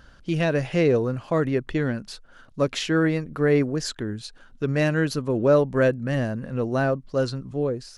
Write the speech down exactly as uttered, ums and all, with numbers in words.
He had a hale and hearty appearance, luxuriant grey whiskers, the manners of a well-bred man, and a loud, pleasant voice.